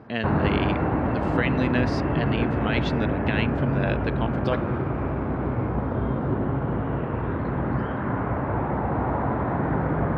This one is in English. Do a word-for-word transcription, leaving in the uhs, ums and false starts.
and the the friendliness and the information that I gained from the, the conference. Like,